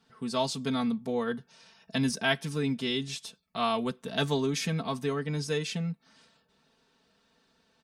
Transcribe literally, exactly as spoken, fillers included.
who's also been on the board and is actively engaged uh, with the evolution of the organization.